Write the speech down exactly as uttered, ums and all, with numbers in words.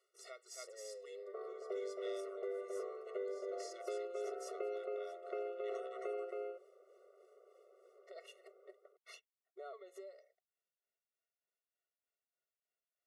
had to, had to sleep with these, these men for, you know, seven years and stuff like that. In order, in order to... No, but it...